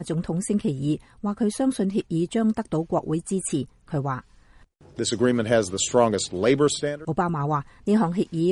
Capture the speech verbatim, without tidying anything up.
總統星期二話佢相信協議將得到國會支持。佢話奧巴馬話呢項協議